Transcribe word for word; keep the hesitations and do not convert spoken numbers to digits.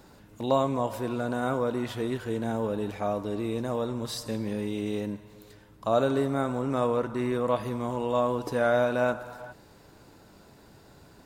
اللهم اغفر لنا ولشيخنا وللحاضرين والمستمعين. قال الإمام الماوردي رحمه الله تعالى: